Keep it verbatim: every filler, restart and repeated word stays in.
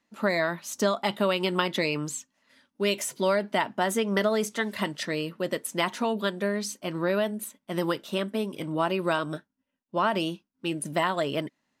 prayer still echoing in my dreams, we explored that buzzing Middle Eastern country with its natural wonders and ruins, and then went camping in Wadi Rum. Wadi means valley, and